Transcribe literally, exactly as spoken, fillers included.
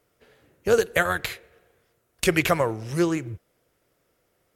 You know that Eric can become a really